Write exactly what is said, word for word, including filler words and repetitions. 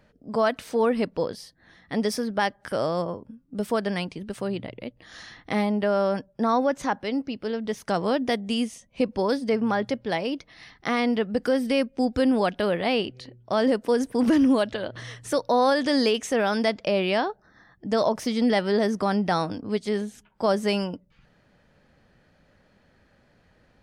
got four hippos. And this is back uh, before the nineties, before he died, right? And uh, now what's happened, people have discovered that these hippos, they've multiplied. And because they poop in water, right? All hippos poop in water. So all the lakes around that area, the oxygen level has gone down, which is causing